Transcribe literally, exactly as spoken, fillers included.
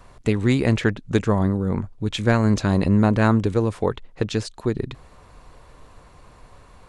They re-entered the drawing room, which Valentine and Madame de Villefort had just quitted.